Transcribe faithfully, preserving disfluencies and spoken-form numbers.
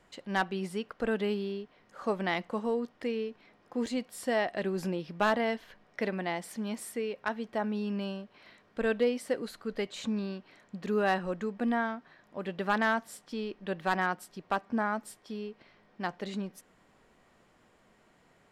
Nabízí k prodeji chovné kohouty, kuřice různých barev, krmné směsi a vitamíny. Prodej se uskuteční druhého dubna od dvanácti do dvanácti patnácti na tržnici.